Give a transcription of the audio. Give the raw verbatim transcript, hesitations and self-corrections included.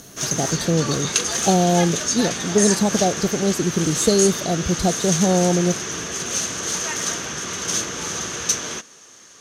opportunity. And, you know, we're going to talk about different ways that you can be safe and protect your home and your